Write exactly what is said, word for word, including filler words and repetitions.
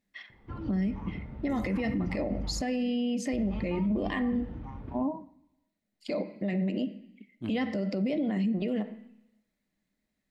Đấy, nhưng mà cái việc mà kiểu xây xây một cái bữa ăn nó kiểu lành mạnh ý. Ừ. Ý là tớ tớ biết là hình như là